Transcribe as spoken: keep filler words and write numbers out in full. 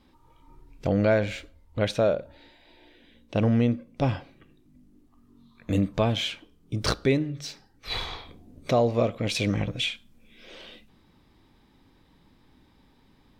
Então um gajo, um gajo está, está num momento, pá, momento de paz, e de repente uf, está a levar com estas merdas.